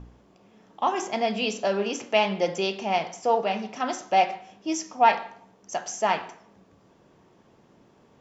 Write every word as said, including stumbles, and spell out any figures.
all his energy is already spent in the daycare, so when he comes back he's quite subside